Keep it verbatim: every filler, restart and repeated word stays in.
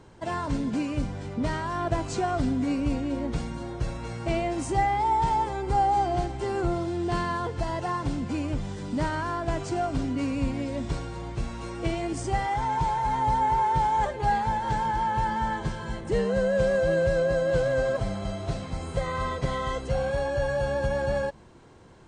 Now that you're near, is it do now that I'm here? Now that you're near, is it do?